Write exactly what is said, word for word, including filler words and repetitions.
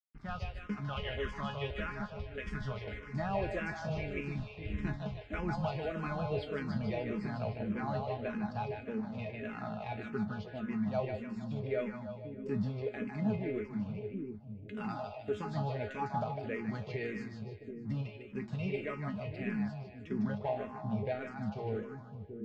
Not your first time doing that. Thanks for joining me. Now it's actually me. That was my one of my oldest friends, Miguel Lozano from Valley Combat and Tactical in uh, Abbotsford, British Columbia. Miguel was in the studio to do an interview with me uh, for something we're going to talk about today, which is the, the Canadian government intends to rip off the vast majority